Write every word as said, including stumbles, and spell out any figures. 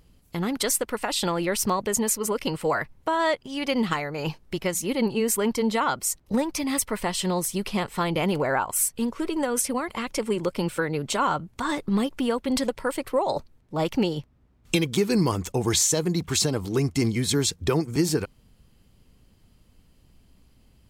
And I'm just the professional your small business was looking for. But you didn't hire me because you didn't use LinkedIn Jobs. LinkedIn has professionals you can't find anywhere else, including those who aren't actively looking for a new job, but might be open to the perfect role, like me. In a given month, over seventy percent of LinkedIn users don't visit.